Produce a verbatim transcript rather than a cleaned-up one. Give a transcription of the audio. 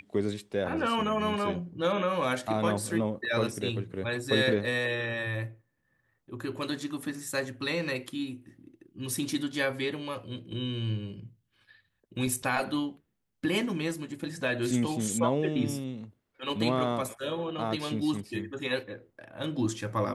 Coisas de Ah, terras, não, assim, não, não não, sei. não. Não, não. Acho que Ah, pode não, ser não, dela, pode crer, pode sim. crer, Mas pode crer. é, é... O que, quando eu digo felicidade plena é que no sentido de haver uma, um, um, um estado pleno mesmo de felicidade. Eu Sim, estou sim, só feliz. não, Eu não não tenho há... preocupação, eu não Ah, tenho sim, sim, angústia. sim. Tipo assim, é, é- é angústia a palavra.